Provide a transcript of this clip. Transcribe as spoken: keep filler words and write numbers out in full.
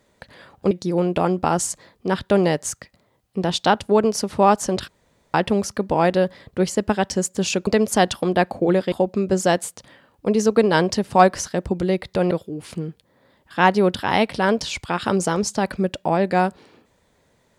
und Region Donbass nach Donezk. In der Stadt wurden zuvor zentrale Verwaltungsgebäude durch separatistische Gruppen im Zentrum der Kohlegruppen besetzt und die sogenannte Volksrepublik Donezk gerufen. Radio Dreieckland sprach am Samstag mit Olga